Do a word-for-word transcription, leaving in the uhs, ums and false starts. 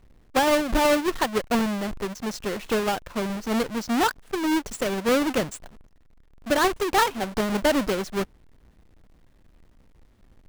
Well, well, you have your own methods, Mister Sherlock Holmes, and it was not for me to say a word against them. But I think I have done a better day's work